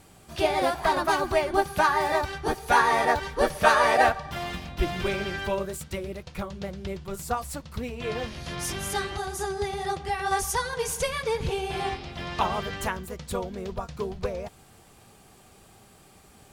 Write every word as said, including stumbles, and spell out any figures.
Get up out of our way, we're fired up, we're fired up, we're fired up. Been waiting for this day to come and it was all so clear. Since I was a little girl, I saw me standing here. All the times they told me walk away.